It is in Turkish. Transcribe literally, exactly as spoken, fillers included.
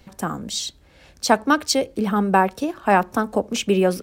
almış. Çakmakçı İlhan Berk'i hayattan kopmuş bir yaz-